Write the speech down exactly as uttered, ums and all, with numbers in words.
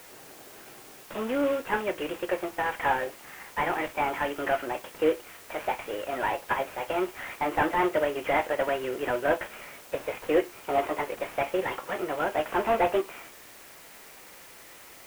Can you tell me your beauty secrets and stuff? Because I don't understand how you can go from, like, cute to sexy in, like, five seconds. And sometimes the way you dress or the way you, you know, look is just cute. And then sometimes it's just sexy. Like, what in the world? Like, sometimes I think